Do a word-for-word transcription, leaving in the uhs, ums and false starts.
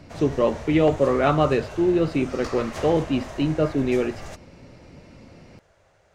su propio programa de estudios y frecuentó distintas universidades.